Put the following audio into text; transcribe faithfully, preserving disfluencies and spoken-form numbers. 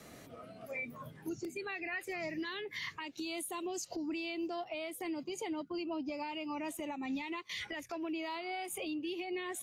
Bueno, muchísimas gracias, Hernán. Aquí estamos cubriendo esa noticia. No pudimos llegar en horas de la mañana. Las comunidades indígenas